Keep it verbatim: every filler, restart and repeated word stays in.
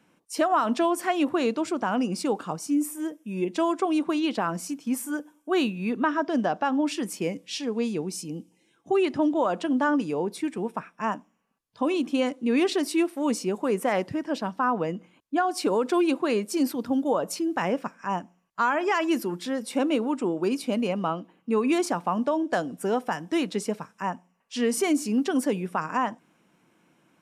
前往州参议会多数党领袖考辛斯与州众议会议长希提斯位于曼哈顿的办公室前示威游行，呼吁通过正当理由驱逐法案。同一天，纽约社区服务协会在推特上发文，要求州议会尽速通过清白法案。而亚裔组织全美屋主维权联盟、纽约小房东等则反对这些法案，指现行政策与法案